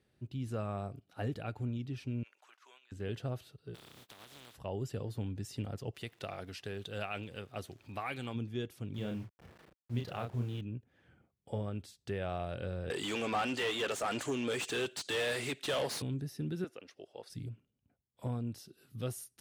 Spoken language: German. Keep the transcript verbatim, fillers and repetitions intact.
dieser altarkonidischen Kultur und Gesellschaft, äh, da so eine Frau ist ja auch so ein bisschen als Objekt dargestellt, äh, also wahrgenommen wird von ihren Mitarkoniden. Und der äh, junge Mann, der ihr das antun möchte, der hebt ja auch so ein bisschen Besitzanspruch auf sie. Und was